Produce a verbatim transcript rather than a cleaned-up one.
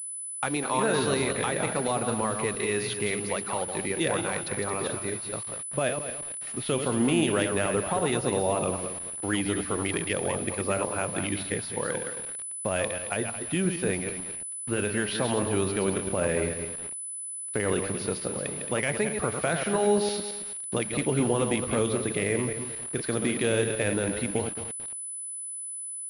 I mean, honestly, yeah, I think a lot of the market is games like Call of Duty and yeah, Fortnite, to be honest yeah. with you. So. But, so for me right now, there probably isn't a lot of reason for me to get one because I don't have the use case for it. But I do think that if you're someone who is going to play fairly consistently, like I think professionals, like people who want to be pros at the game, it's going to be good, and then people